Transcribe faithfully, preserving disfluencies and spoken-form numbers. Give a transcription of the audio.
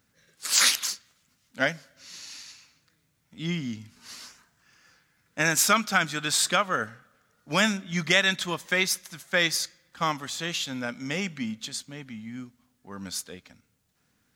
Right? Yee. And then sometimes you'll discover when you get into a face-to-face conversation that maybe, just maybe, you were mistaken.